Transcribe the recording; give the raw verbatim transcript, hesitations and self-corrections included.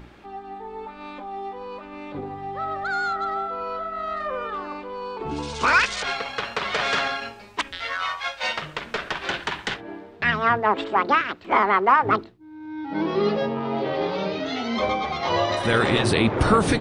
I almost forgot for a moment. There is a perfect